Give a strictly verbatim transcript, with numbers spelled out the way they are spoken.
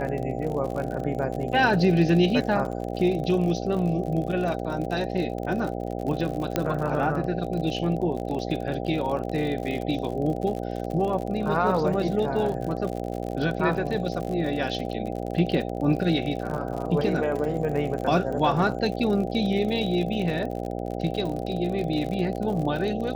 जाने दीजिए, वो अपन अभी बात नहीं क्या अजीब रीजन यही था कि जो मुस्लिम मुगल आक्रांताएं थे है ना, वो जब मतलब हरा देते थे अपने दुश्मन को, तो उसके घर की औरतें, बेटी, बहुओं को वो अपनी मतलब समझ लो तो मतलब रख लेते थे बस अपनी अय्याशी के लिए, ठीक है, उनका यही था, ठीक है ना। वही मैं नहीं बता और वहां तक कि उनके ये में ये भी है, ठीक है, उनके ये में ये भी है कि वो मरे हुए